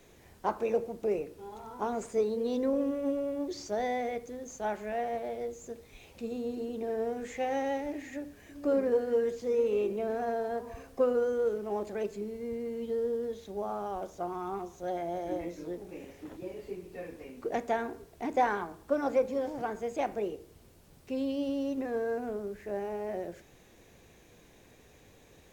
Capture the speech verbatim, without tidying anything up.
Appelez le coupé. Enseignez-nous cette sagesse qui ne cherche que le Seigneur, que notre étude soit sans cesse. Attends, attends, que notre étude soit sans cesse, et après. Qui ne cherche